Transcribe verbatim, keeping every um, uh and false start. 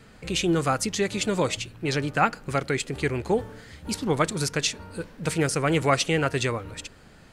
Jakieś innowacji czy jakieś nowości? Jeżeli tak, warto iść w tym kierunku i spróbować uzyskać dofinansowanie właśnie na tę działalność.